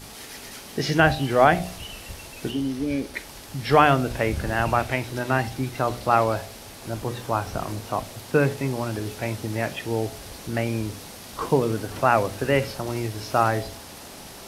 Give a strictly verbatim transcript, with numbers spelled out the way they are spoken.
This is nice and dry. We're going to work dry on the paper now by painting a nice detailed flower and a butterfly set on the top. The first thing I want to do is paint in the actual main colour of the flower. For this I'm going to use the size